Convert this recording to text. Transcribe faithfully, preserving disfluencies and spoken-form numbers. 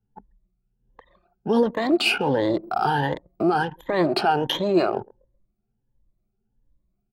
Well, eventually, I my friend Tanquillo